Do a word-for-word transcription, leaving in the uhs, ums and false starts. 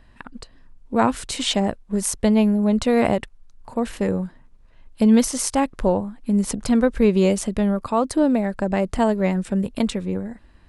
Ralph Touchett was spending the winter at Corfu, and Missus Stackpole, in the September previous, had been recalled to America by a telegram from the interviewer.